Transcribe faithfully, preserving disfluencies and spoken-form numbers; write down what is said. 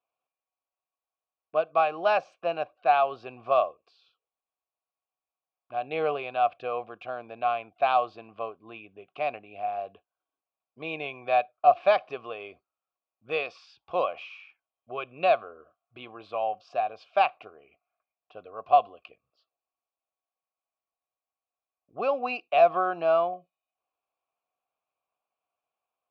but by less than a thousand votes. Not nearly enough to overturn the nine thousand vote lead that Kennedy had, meaning that effectively this push would never be resolved satisfactory to the Republicans. Will we ever know?